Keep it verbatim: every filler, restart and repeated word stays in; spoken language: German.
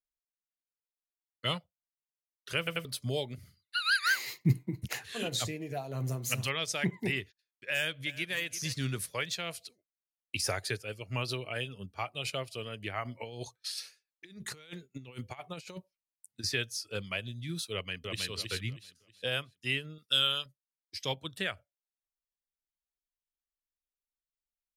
Ja. Treffen wir uns morgen. Und dann stehen die da alle am Samstag. Am Donnerstag? Nee. Äh, wir gehen ja jetzt nicht nur eine Freundschaft, ich sag's jetzt einfach mal so ein, und Partnerschaft, sondern wir haben auch in Köln einen neuen Partnershop. Ist jetzt äh, meine News oder mein Bericht aus Berlin. Äh, den äh, Staub und Teer.